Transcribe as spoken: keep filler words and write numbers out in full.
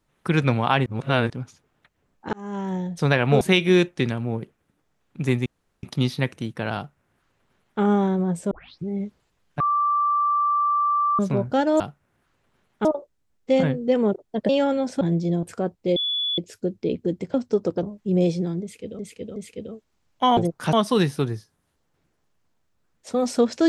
来るのもありのものだと思います。ああ、そう、だからもう西宮っていうのはもう全然気にしなくていいから、ああ、まあそうですね。そうなんです。ボカロあ、はい。で、でも、なんか専用の感じのを使って作っていくってソフトとかのイメージなんですけど、ですけど、ですけど、ああ、か、あ、そうです、そうです。そのソフト